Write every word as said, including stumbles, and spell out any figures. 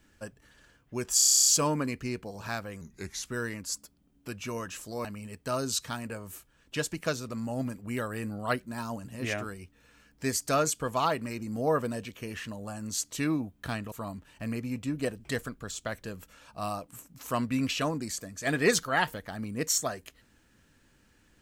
But with so many people having experienced the George Floyd, I mean, it does kind of, just because of the moment we are in right now in history, yeah. this does provide maybe more of an educational lens to kind of from, and maybe you do get a different perspective uh, from being shown these things. And it is graphic. I mean, it's like,